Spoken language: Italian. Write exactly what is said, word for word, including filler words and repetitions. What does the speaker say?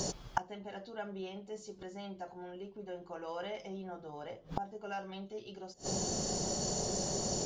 A temperatura ambiente si presenta come un liquido incolore e inodore, particolarmente igroscuro.